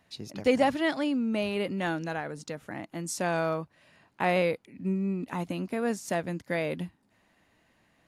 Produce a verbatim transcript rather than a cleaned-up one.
She's different. They definitely made it known that I was different. And so I, I think it was seventh grade.